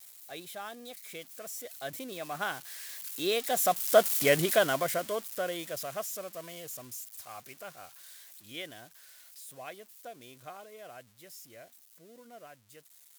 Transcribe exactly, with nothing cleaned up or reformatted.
ऐशान्यक्षेत्रस्य अधिनियमः एकसप्तत्यधिकनवशतोत्तरैकसहस्रतमे संस्थापितः, येन स्वायत्तमेघालयराज्यस्य पूर्णराज्यत्वं